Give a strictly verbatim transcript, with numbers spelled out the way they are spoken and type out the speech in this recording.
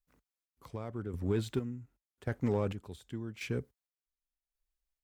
collaborative wisdom, technological stewardship,